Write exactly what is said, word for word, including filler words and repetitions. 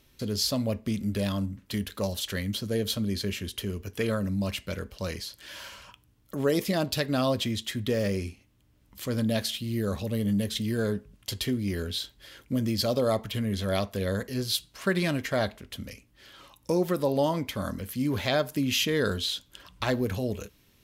It is somewhat beaten down due to Gulfstream, so they have some of these issues too, but they are in a much better place. Raytheon Technologies today, for the next year, holding it in the next year to two years, when these other opportunities are out there, is pretty unattractive to me. Over the long term, if you have these shares, I would hold it.